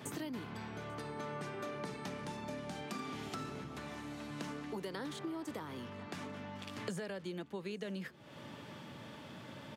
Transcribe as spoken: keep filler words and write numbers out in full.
strani. V današnji oddaji zaradi napovedanih